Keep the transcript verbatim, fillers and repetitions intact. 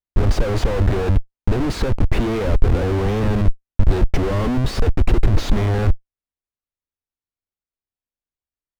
Once that was all good, then we set the P A up, and I ran the drums, set the kick and snare,